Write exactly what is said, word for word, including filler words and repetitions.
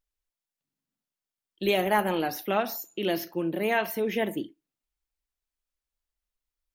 Li agraden les flors i les conrea al seu jardí.